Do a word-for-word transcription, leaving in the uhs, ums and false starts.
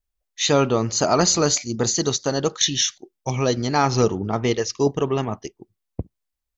Sheldon se ale s Leslie brzy dostane do křížku ohledně názorů na vědeckou problematiku.